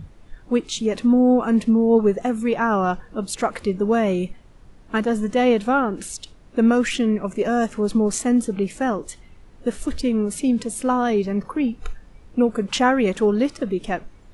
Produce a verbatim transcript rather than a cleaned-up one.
which yet more and more with every hour obstructed the way, and as the day advanced, the motion of the earth was more sensibly felt, the footing seemed to slide and creep, nor could chariot or litter be kept